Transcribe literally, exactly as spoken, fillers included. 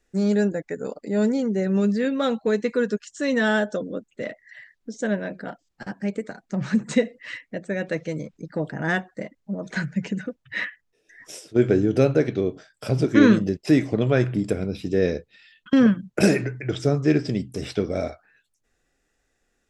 にいるんだけど、よにんでもうじゅうまん超えてくるときついなと思って、そしたらなんか、あ、空いてたと思って、八ヶ岳に行こうかなって思ったんだけど。そういえば余談だけど、家族よにんうん、でついこの前聞いた話で、うん、ロサンゼルスに行った人が、